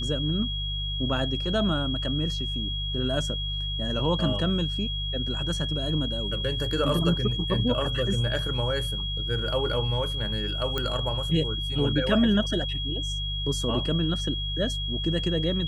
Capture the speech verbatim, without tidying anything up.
اجزاء منه، وبعد كده ما ما كملش فيه للاسف. يعني لو هو كان اه. كمل فيه كانت الاحداث هتبقى اجمد قوي. طب انت كده انت لما قصدك ان تشوفه انت برضه قصدك ان هتحس اخر مواسم غير اول او مواسم، يعني الاول اربع مواسم هي- كويسين هو والباقي بيكمل وحش نفس ولا؟ الاحداث. بص هو اه. بيكمل نفس الاحداث وكده كده جامد